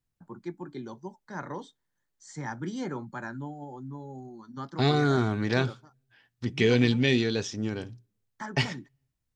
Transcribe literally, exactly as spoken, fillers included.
¿Por qué? Porque los dos carros se abrieron para no, no, no atropellar a la Ah, señora. O mirá, sea, me quedó en el no, medio la señora. tal cual.